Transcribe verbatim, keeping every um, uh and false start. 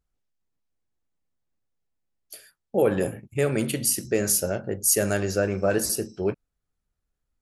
Olha, realmente é de se pensar, é de se analisar em vários setores.